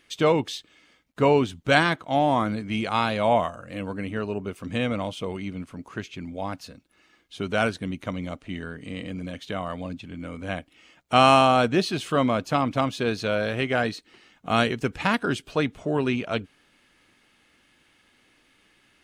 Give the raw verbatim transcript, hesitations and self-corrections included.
Stokes goes back on the I R, and we're going to hear a little bit from him and also even from Christian Watson. So that is going to be coming up here in the next hour. I wanted you to know that. Uh, this is from uh, Tom. Tom says, uh, hey, guys, uh, if the Packers play poorly again,